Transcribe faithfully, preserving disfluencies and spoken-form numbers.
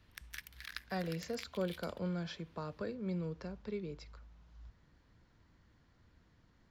алиса сколько у нашей папы минута приветик